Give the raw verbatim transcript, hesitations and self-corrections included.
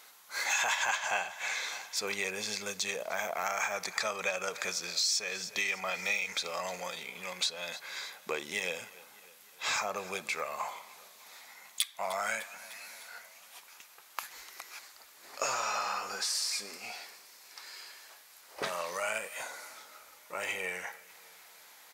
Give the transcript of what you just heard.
So yeah, this is legit. I, I have to cover that up because it says D in my name, so I don't want you, you know what I'm saying? But yeah, how to withdraw. Alright. Uh, let's see. Alright. Right here.